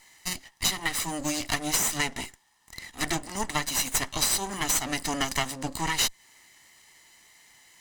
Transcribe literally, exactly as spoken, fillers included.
že nefungují ani sliby. V dubnu dva tisíce osm na summitu NATO v Bukurešti